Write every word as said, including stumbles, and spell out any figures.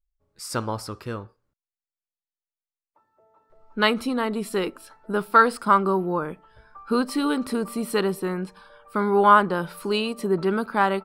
Some also kill. nineteen ninety-six, the First Congo War. Hutu and Tutsi citizens from Rwanda flee to the Democratic